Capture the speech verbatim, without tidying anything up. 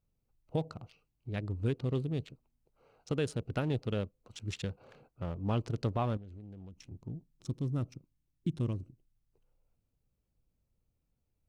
Pokaż, jak wy to rozumiecie. Zadaj sobie pytanie, które oczywiście maltretowałem już w innym odcinku. Co to znaczy? I to rozwij.